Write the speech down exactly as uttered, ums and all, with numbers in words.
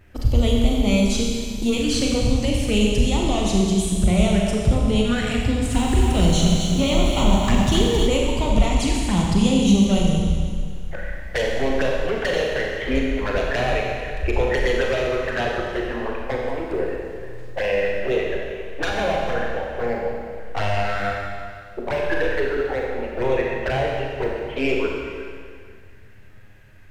pela internet e ele chegou com defeito e a loja disse para ela que o problema é com o fabricante. E aí ela fala, a quem eu devo cobrar de fato? E aí, Giovanni? Pergunta interessantíssima da Karen, que com certeza vai elucidar a dúvida de muitos consumidores. É, veja, na relação de consumo, a, o Código de Defesa do Consumidor traz dispositivos